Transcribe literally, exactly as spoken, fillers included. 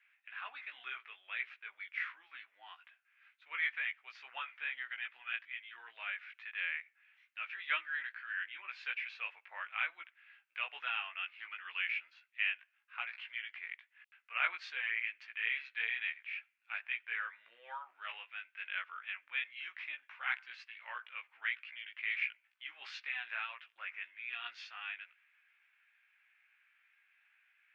and how we can live the life that we truly want. So what do you think? What's the one thing you're going to implement in your life today? Now, if you're younger in a career and you want to set yourself apart, I would double down on human relations and how to communicate. But I would say in today's day and age, I think they are more relevant than ever. And when you can practice the art of great communication, you will stand out like a neon sign in